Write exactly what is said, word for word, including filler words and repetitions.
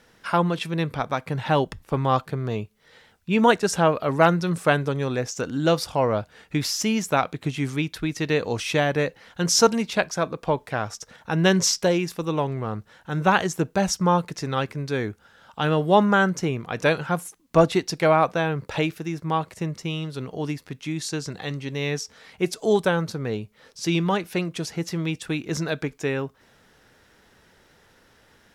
how much of an impact that can help for Mark and me. You might just have a random friend on your list that loves horror, who sees that because you've retweeted it or shared it, and suddenly checks out the podcast, and then stays for the long run. And that is the best marketing I can do. I'm a one-man team. I don't have budget to go out there and pay for these marketing teams and all these producers and engineers. It's all down to me. So you might think just hitting retweet isn't a big deal.